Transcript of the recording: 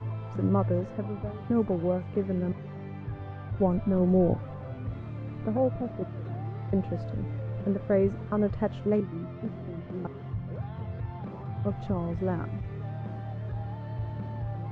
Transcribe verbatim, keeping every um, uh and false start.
and mothers have a very noble work given them. Want no more. The whole passage is interesting, and the phrase unattached lady of Charles Lamb.